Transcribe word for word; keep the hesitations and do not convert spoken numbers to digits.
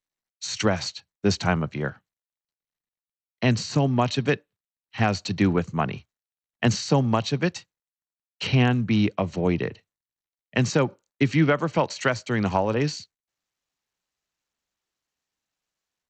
stressed this time of year. And so much of it has to do with money. And so much of it can be avoided. And so if you've ever felt stressed during the holidays,